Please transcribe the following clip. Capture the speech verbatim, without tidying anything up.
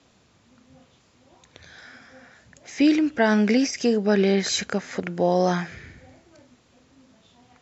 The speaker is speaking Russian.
фильм про английских болельщиков футбола